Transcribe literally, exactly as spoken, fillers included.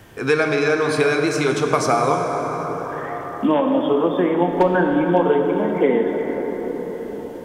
¿De la medida anunciada el dieciocho pasado? No, nosotros seguimos con el mismo régimen que es.